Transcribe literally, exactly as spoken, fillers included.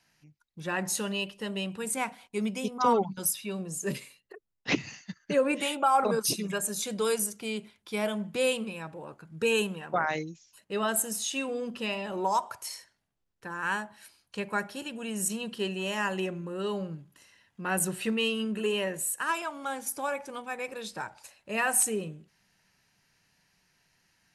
Já adicionei aqui também. Pois é, eu me E dei mal tu? nos meus filmes. Eu me dei mal nos meus filmes. Assisti dois que, que eram bem meia boca, bem meia boca. Quais? Eu assisti um que é Locked, tá? Que é com aquele gurizinho que ele é alemão, mas o filme é em inglês. Ah, é uma história que tu não vai nem acreditar. É assim.